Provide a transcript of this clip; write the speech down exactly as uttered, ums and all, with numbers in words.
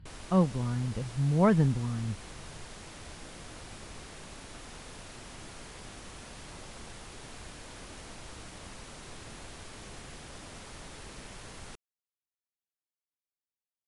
Oh, blind, more than blind.